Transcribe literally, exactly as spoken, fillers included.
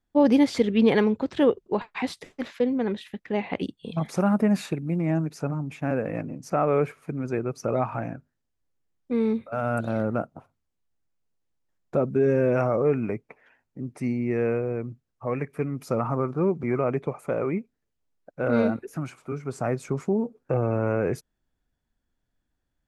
هو دينا الشربيني، انا من كتر وحشت الفيلم انا مش فاكراه حقيقي. أنا بصراحة دينا الشربيني يعني بصراحة مش عارف، يعني صعب أوي أشوف فيلم زي ده بصراحة يعني. امم. آه لا. طب آه هقول لك. انتي آه هقول لك فيلم بصراحة برضو بيقولوا عليه تحفة قوي. آه امم. أنا لسه ما شفتوش بس عايز أشوفه. آه